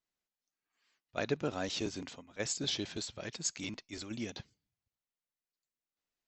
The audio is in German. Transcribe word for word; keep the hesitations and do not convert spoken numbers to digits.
Beide Bereiche sind vom Rest des Schiffes weitestgehend isoliert.